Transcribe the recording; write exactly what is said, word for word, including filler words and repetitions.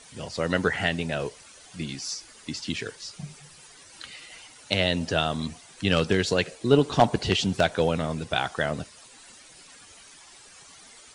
So I remember handing out these these T-shirts, and um, you know, there's like little competitions that go on in the background.